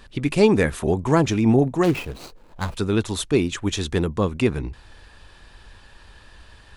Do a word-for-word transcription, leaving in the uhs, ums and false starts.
He became therefore gradually more gracious after the little speech which has been above given.